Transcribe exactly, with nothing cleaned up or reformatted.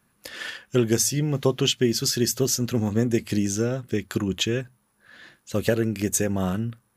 Îl găsim totuși pe Iisus Hristos într-un moment de criză, pe cruce, sau chiar în Ghețeman,